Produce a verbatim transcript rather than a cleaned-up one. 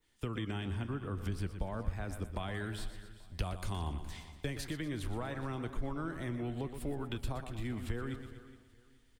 thirty-nine hundred or visit barb has the buyers dot com. Thanksgiving is right around the corner, and we'll look forward to talking to you very